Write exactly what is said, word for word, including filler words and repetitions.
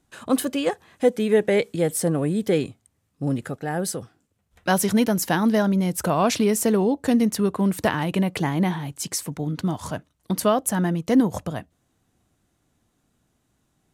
Und für die hat die I W B jetzt eine neue Idee. Monika Glauser. Wer sich nicht ans Fernwärmenetz anschliessen lässt, könnte in Zukunft einen eigenen kleinen Heizungsverbund machen. Und zwar zusammen mit den Nachbarn.